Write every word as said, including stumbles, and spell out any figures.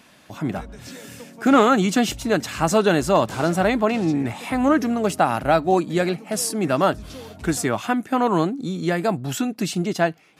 합니다. 그는 이천십칠 년 자서전에서 다른 사람이 벌인 행운을 줍는 것이다 라고 이야기를 했습니다만 글쎄요, 한편으로는 이 이야기가 무슨 뜻인지 잘